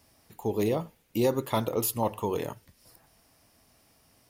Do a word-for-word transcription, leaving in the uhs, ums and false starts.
Korea, eher bekannt als Nordkorea.